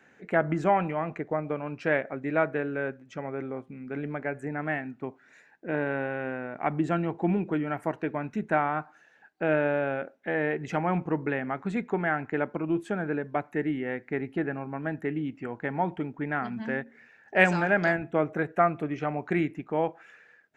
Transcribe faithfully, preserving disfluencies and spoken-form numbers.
che ha bisogno anche quando non c'è, al di là del, diciamo, dello- dell'immagazzinamento, eh, ha bisogno comunque di una forte quantità, eh, è, diciamo, è un problema. Così come anche la produzione delle batterie, che richiede normalmente litio, che è molto Mhm. inquinante, è un Esatto. elemento altrettanto, diciamo, critico.